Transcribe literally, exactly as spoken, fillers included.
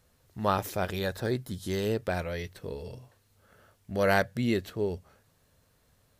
موفقیت‌های دیگه برای تو. مربی تو